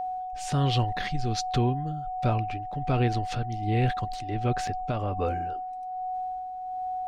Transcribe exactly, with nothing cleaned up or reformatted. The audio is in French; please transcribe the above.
Saint Jean Chrysostome parle d'une comparaison familière quand il évoque cette parabole.